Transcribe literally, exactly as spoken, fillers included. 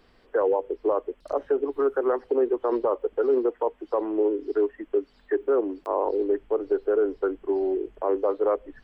se iau apă plată. Astea sunt lucrurile care le-am făcut noi deocamdată. Pe lângă faptul că am reușit să cedăm a unei părți de teren pentru a-l da gratis